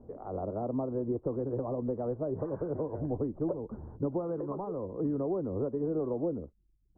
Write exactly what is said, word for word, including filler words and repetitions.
Alargar más de diez toques de balón de cabeza yo lo veo muy chungo. No puede haber uno malo y uno bueno, o sea, tiene que ser los dos buenos.